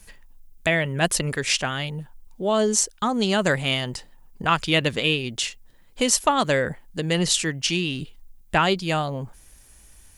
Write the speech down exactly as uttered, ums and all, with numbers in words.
Baron Metzengerstein was, on the other hand, not yet of age. His father, the Minister G, died young.